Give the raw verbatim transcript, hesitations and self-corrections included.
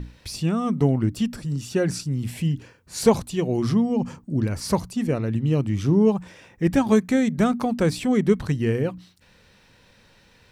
égyptien dont le titre initial signifie « sortir au jour » ou « la sortie vers la lumière du jour » est un recueil d'incantations et de prières